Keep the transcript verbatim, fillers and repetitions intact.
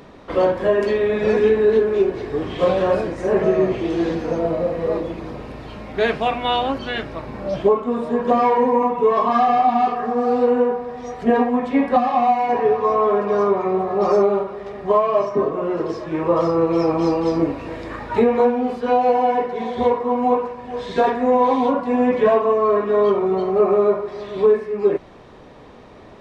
पत्थर बेफरमाओ बेफरमाओ छोटू सगाओ तो हाथ न मुझे कारवाना वापस किवान तिमन साथी ठोकमुत दजोमुत जवाना वसी